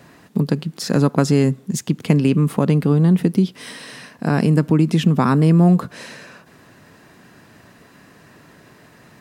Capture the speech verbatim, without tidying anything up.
Und da gibt es also quasi, es gibt kein Leben vor den Grünen für dich in der politischen Wahrnehmung.